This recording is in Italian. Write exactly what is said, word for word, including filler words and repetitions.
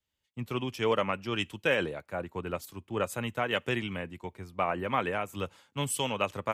Introduce ora maggiori tutele a carico della struttura sanitaria per il medico che sbaglia, ma le A S L non sono d'altra parte